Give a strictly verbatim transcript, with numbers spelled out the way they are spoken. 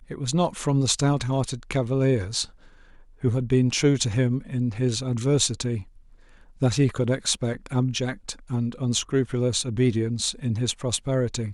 It was not from the stout-hearted cavaliers, who had been true to him in his adversity, that he could expect abject and unscrupulous obedience in his prosperity.